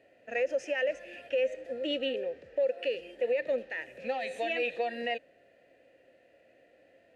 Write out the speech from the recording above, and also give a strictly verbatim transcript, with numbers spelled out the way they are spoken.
redes sociales, que es divino. ¿Por qué? Te voy a contar. No, y con, y con el...